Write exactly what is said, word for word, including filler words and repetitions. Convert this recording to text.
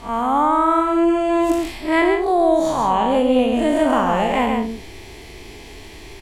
อ๋องั้นกูขอเพลงขึ้นจะบอกแล้วกัน